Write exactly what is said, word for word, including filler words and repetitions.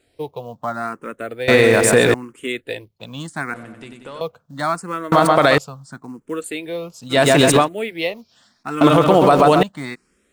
como para tratar de hacer un hit en, en Instagram, en TikTok. Ya va a ser más, más para eso, o sea, como puros singles. Ya, ya si les va muy bien, a lo, a lo mejor como Bad Bunny, que